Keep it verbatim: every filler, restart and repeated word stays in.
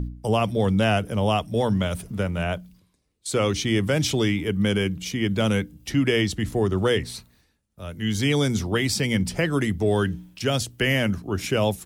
a lot more than that and a lot more meth than that. So she eventually admitted she had done it two days before the race. Uh, New Zealand's Racing Integrity Board just banned Rochelle